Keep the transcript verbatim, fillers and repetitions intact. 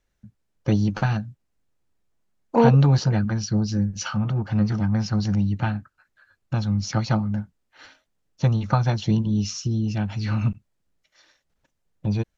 的一半，哦，宽度是两根手指，长度可能就两根手指的一半，那种小小的，就你放在嘴里吸一下，它就